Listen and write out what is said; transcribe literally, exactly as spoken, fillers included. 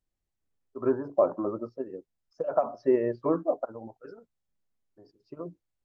Sobre os esportes, mas eu gostaria. Você acaba, você surfa, faz alguma coisa nesse estilo?